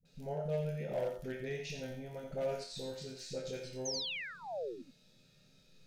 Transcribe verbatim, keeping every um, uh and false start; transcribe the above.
Mortality or predation of human-caused sources such as road